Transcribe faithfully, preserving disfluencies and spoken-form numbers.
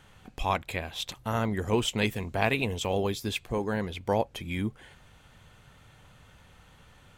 podcast. I'm your host, Nathan Batty, and as always, this program is brought to you